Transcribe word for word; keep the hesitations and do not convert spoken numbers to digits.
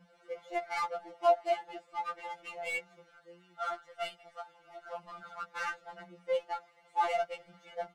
Chegada do qualquer pessoa desse direito, antes da incubação, uma casa na receita, só era permitida